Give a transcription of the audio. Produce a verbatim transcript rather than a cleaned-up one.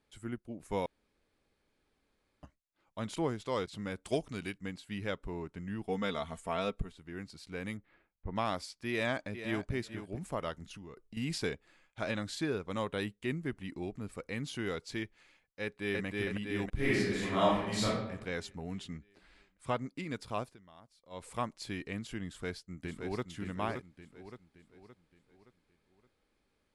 selvfølgelig brug for. Og en stor historie, som er druknet lidt, mens vi her på den nye rumalder har fejret Perseverances landing på Mars, det er, at det, er, det europæiske det rumfartagentur E S A har annonceret, hvornår der igen vil blive åbnet for ansøgere til, at, at man kan blive europæiske astronaut, ligesom Andreas Mogensen. Fra den enogtredivte marts og frem til ansøgningsfristen den otteogtyvende maj.